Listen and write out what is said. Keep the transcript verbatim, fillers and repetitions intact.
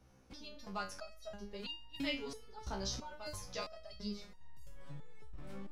Ընդունված կարծրատիպերին ի մեր ուսումնախանշմարված ճակատագիր։